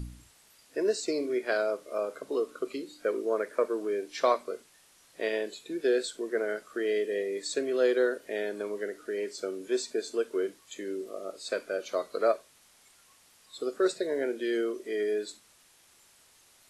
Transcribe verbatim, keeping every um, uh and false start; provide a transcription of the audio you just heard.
In this scene we have a couple of cookies that we want to cover with chocolate. And to do this, we're going to create a simulator, and then we're going to create some viscous liquid to uh, set that chocolate up. So the first thing I'm going to do is